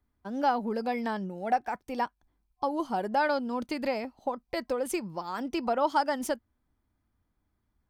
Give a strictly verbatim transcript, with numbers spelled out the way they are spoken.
ನಂಗ್ ಆ ಹುಳಗಳ್ನ ನೋಡಕ್ಕಾಗ್ತಿಲ್ಲ. ಅವು ಹರ್ದಾಡೋದ್ ನೋಡ್ತಿದ್ರೆ ಹೊಟ್ಟೆ ತೊಳ್ಸಿ ವಾಂತಿ ಬರೋ ಹಾಗ್ ಅನ್ಸತ್ತೆ.